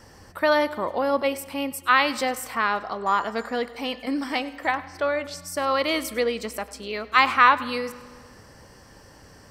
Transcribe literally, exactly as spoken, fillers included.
acrylic or oil-based paints. I just have a lot of acrylic paint in my craft storage, so it is really just up to you. I have used